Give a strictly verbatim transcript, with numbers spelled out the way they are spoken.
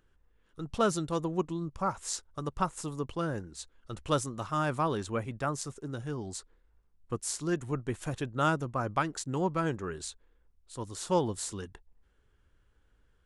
And pleasant are the woodland paths, and the paths of the plains, and pleasant the high valleys where he danceth in the hills. But Slid would be fettered neither by banks nor boundaries, so the soul of Slid